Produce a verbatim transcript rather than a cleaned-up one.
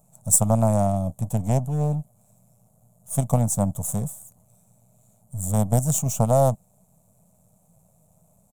הסולן היה פיטר גבריאל, פיל קולינס היה מתופף, ובאיזשהו שלב